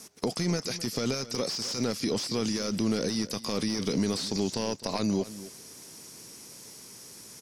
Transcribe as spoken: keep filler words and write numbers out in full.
أقيمت احتفالات رأس السنة في أستراليا دون أي تقارير من السلطات عن وقوع